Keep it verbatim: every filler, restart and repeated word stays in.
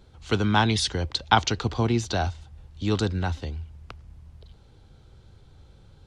for the manuscript, after Capote's death, yielded nothing.